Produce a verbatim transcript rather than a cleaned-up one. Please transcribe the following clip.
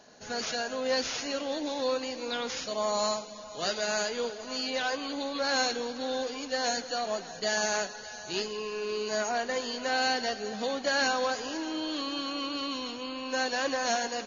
فسنيسره للعسرى وما يغني عنه ماله إذا تردى إن علينا للهدى وإن لنا